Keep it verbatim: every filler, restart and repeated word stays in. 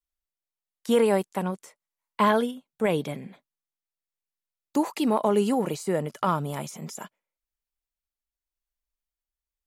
Kirjoittanut Ali Braden. Tuhkimo oli juuri syönyt aamiaisensa.